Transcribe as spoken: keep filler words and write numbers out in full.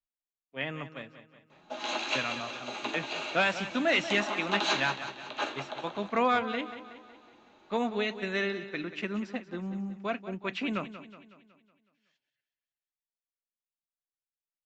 Bueno, pues, pero no. Es, ahora, si tú me decías que una jirafa es poco probable, ¿cómo voy a tener el peluche de un, de un puerco, un cochino?